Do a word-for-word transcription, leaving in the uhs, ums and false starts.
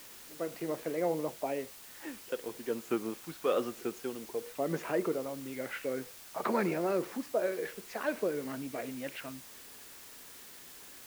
beim Thema Verlängerung noch bei. Ich hatte auch die ganze so Fußballassoziation im Kopf. Vor allem ist Heiko dann auch mega stolz. Oh, guck mal, die haben eine Fußball-Spezialfolge, machen die beiden jetzt schon.